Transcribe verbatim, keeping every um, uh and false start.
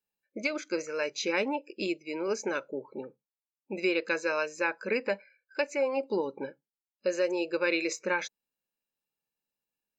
Девушка взяла чайник и двинулась на кухню. Дверь оказалась закрыта, хотя и не плотно. За ней говорили страшные